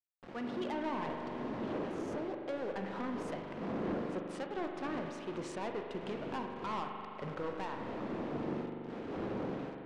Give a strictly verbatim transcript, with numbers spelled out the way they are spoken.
When he arrived, he was so ill and homesick that several times he decided to give up art and go back.